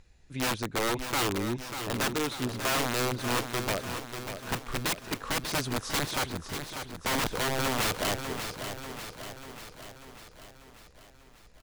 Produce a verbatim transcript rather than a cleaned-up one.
years ago fully, and others whose now names were forgotten, could predict eclipses with some certainty, though with only rough actors.